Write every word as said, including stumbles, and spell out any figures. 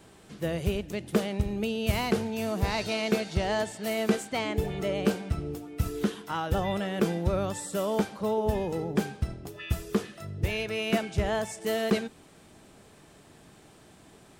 The heat between me and you, how can you just leave me standing alone in a world so cold? Baby, I'm just a